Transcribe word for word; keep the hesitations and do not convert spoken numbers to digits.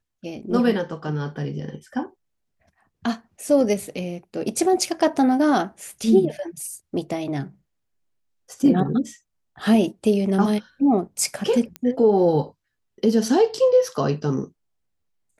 えノベナとかのあたりじゃないですか？あ、そうです。えっと、一番近かったのが、スティーブンスみたいな、スティーブンスはい、っていう名前の地下鉄。結構、え、じゃあ最近ですか、いたの？